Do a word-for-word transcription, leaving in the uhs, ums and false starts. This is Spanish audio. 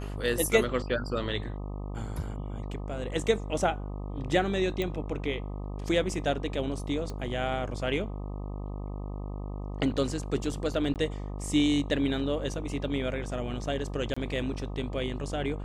es, es la que... mejor ciudad de Sudamérica. Ay, qué padre. Es que, o sea, ya no me dio tiempo porque fui a visitarte que a unos tíos allá a Rosario. Entonces, pues yo supuestamente, sí, terminando esa visita me iba a regresar a Buenos Aires, pero ya me quedé mucho tiempo ahí en Rosario